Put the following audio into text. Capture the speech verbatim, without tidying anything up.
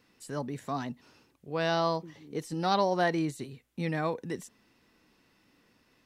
So they'll be fine. Well, mm-hmm. It's not all that easy. You know, it's